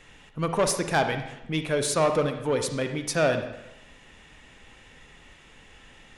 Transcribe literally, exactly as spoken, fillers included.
From across the cabin, Miko's sardonic voice made me turn.